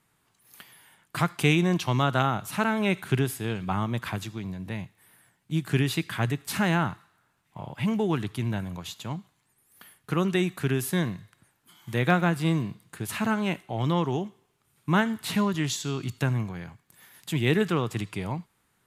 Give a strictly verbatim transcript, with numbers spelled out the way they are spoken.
각 개인은 저마다 사랑의 그릇을 마음에 가지고 있는데 이 그릇이 가득 차야 어, 행복을 느낀다는 것이죠. 그런데 이 그릇은 내가 가진 그 사랑의 언어로만 채워질 수 있다는 거예요. 좀 예를 들어 드릴게요.